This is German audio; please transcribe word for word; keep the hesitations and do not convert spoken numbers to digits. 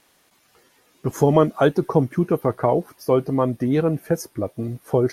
Bevor man alte Computer verkauft, sollte man deren Festplatten vollständig